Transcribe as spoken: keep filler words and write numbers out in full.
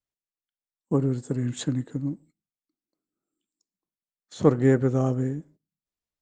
ഓരോരുത്തരെയും ക്ഷണിക്കുന്നു. സ്വർഗീയ പിതാവേ,